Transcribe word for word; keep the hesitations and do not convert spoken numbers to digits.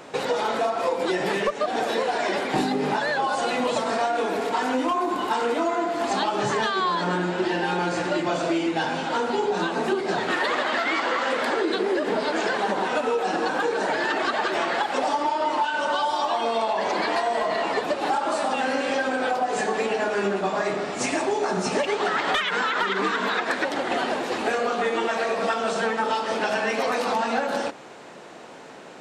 Ano yun? Ano yun? Sa Pangasinan, hindi na naman sa iba sabihin na, ang tutan, ang tutan. Tapos pag narinig ka naman ng babae, sabihin na naman ng babae, sikabutan, sikabutan. Pero pag may mga tagapatangos na nakakarinig ko, ay kawayan.